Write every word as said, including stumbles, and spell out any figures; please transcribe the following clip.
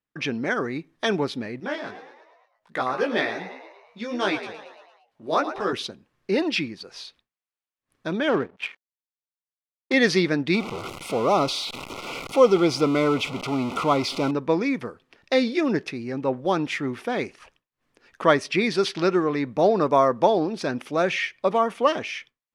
Virgin Mary and was made man. God and man united. One person in Jesus. A marriage. It is even deeper for us, for there is the marriage between Christ and the believer, a unity in the one true faith. Christ Jesus, literally bone of our bones and flesh of our flesh.